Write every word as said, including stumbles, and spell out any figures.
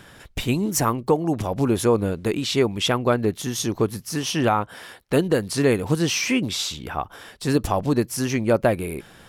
平常公路跑步的时候呢的一些我们相关的知识或者知识啊等等之类的，或是讯息哈，就是跑步的资讯要带给